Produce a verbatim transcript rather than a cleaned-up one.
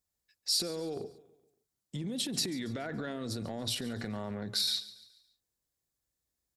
So you mentioned too, your background is in Austrian economics.